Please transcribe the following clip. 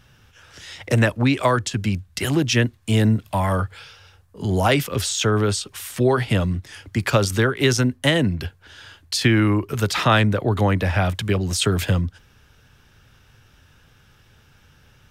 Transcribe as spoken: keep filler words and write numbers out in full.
and that we are to be diligent in our life of service for him, because there is an end to the time that we're going to have to be able to serve him.